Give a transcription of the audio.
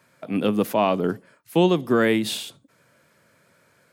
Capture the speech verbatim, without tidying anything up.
of the Father, full of grace